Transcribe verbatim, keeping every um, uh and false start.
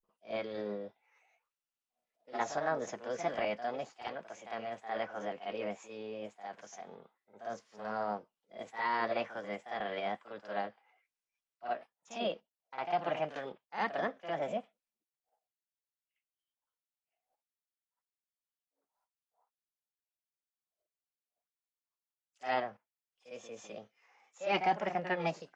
el, la zona donde se produce el reggaetón mexicano, pues sí también está lejos del Caribe, sí está pues en, entonces pues no, está lejos de esta realidad cultural. Por, sí, acá por ejemplo, ah, perdón, ¿qué vas a decir? Claro, sí, sí, sí. Sí, acá por ejemplo en México.